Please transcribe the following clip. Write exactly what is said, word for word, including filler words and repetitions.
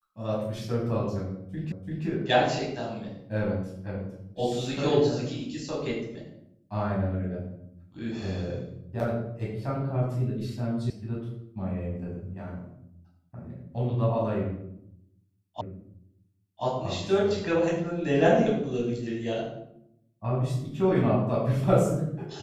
altmış dört alacağım. Çünkü çünkü Gerçekten mi? evet, evet. otuz iki otuz Şöyle, iki iki soket mi? aynen öyle. Ee, Üf. Ya ekran kartıyla işlemci bir de tutmayayım dedim. Yani hani onu da alayım altmış dört gibiyla. neler yapılabilir ya? Abi işte iki oyunu hatta bir fazla.